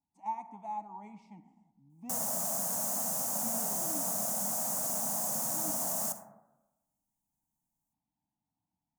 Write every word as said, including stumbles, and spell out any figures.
This act of adoration, this is